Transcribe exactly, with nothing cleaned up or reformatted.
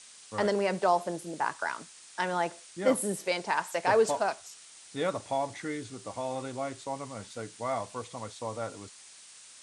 Right. And then we have dolphins in the background. I'm like, yeah. this is fantastic. The I was pa- hooked. Yeah, the palm trees with the holiday lights on them. I say, wow, first time I saw that, it was